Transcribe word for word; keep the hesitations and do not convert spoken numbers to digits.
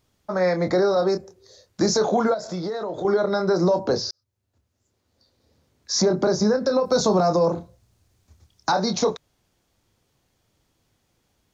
Mi querido David, dice Julio Astillero, Julio Hernández López. Si el presidente López Obrador ha dicho que